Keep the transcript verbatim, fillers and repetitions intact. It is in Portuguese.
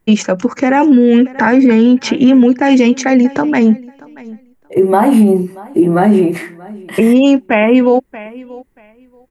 porque era muita gente e muita gente ali também. Imagino, imagino. E em pé e vou